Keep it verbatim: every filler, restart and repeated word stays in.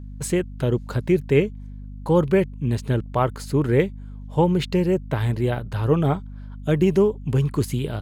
ᱥᱮᱫ ᱛᱟᱹᱨᱩᱵᱽ ᱠᱷᱟᱹᱛᱤᱨᱛᱮ ᱠᱚᱨᱵᱮᱴ ᱱᱮᱥᱱᱟᱞ ᱯᱟᱨᱠ ᱥᱩᱨ ᱨᱮ ᱦᱳᱢ ᱥᱴᱮ ᱨᱮ ᱛᱟᱦᱮᱱ ᱨᱮᱭᱟᱜ ᱫᱷᱟᱨᱚᱱᱟ ᱟᱹᱰᱤ ᱫᱚ ᱵᱟᱹᱧ ᱠᱩᱥᱤᱭᱟᱜᱼᱟ ᱾